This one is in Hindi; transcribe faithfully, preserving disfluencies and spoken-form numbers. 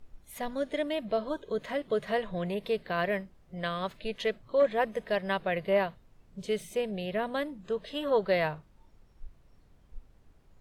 समुद्र में बहुत उथल-पुथल होने के कारण नाव की ट्रिप को रद्द करना पड़ गया, जिससे मेरा मन दुखी हो गया।